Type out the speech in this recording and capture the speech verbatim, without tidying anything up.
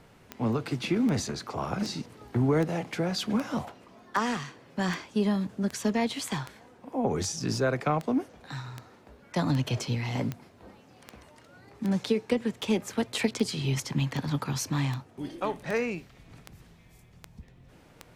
Well, look at you, Missus Claus. You wear that dress well. Ah, well, you don't look so bad yourself. Oh, is, is that a compliment? Oh, don't let it get to your head. Look, you're good with kids. What trick did you use to make that little girl smile? Oh, hey.